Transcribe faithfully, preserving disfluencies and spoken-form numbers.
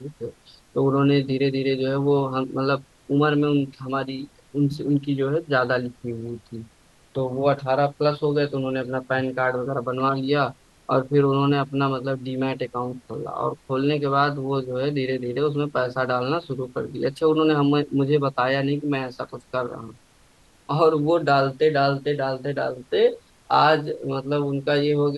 तो उन्होंने धीरे धीरे जो है वो हम मतलब उम्र में उन हमारी उनसे उनकी जो है ज्यादा लिखी हुई थी। तो वो अठारह प्लस हो गए तो उन्होंने अपना पैन कार्ड वगैरह बनवा लिया। और फिर उन्होंने अपना मतलब डीमैट अकाउंट खोला और खोलने के बाद वो जो है धीरे धीरे उसमें पैसा डालना शुरू कर दिया। अच्छा उन्होंने हमें मुझे बताया नहीं कि मैं ऐसा कुछ कर रहा हूँ। और वो डालते डालते डालते डालते आज मतलब उनका ये हो